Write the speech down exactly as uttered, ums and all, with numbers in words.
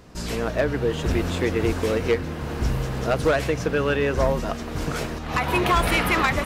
You know, everybody should be treated equally here. That's what I think civility is all about. I think Cal State San Marcos